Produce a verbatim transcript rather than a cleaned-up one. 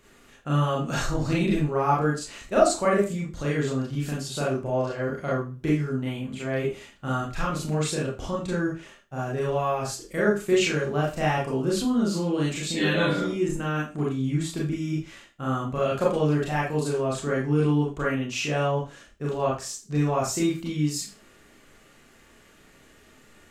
Um, Landon Roberts. That was quite a few players on the defensive side of the ball that are, are bigger names, right? Um, Thomas Morstead, a punter. Uh, they lost Eric Fisher at left tackle. This one is a little interesting. Yeah. I know he is not what he used to be, um, but a couple other tackles. They lost Greg Little, Brandon Shell. They lost, they lost safeties.